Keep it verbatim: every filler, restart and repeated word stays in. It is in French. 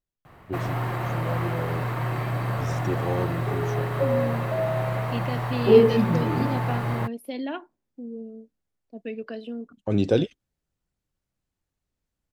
aussi. Je voulais aller euh, visiter Rome et tout, tu vois. Hmm. Et t'as fait Et puis, d'autres villes à part euh, celle-là? Ou euh, t'as pas eu l'occasion? En Italie?